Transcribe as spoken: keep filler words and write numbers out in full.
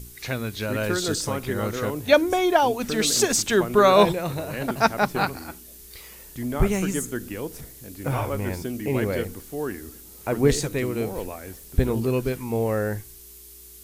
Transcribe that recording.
Return of the Jedi is just like hero trip. You made out with your sister, bro. Do not yeah, forgive their guilt, and do not oh, let man. their sin be anyway, wiped out before you. I wish that they would have been a little bit more